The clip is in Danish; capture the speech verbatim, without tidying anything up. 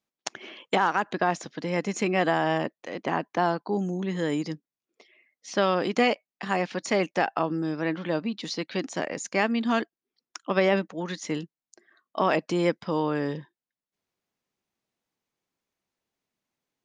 Jeg er ret begejstret for det her. Det tænker jeg, der er der der er gode muligheder i det. Så i dag har jeg fortalt dig om, øh, hvordan du laver videosekvenser af skærmindhold, og hvad jeg vil bruge det til. Og at det er på, øh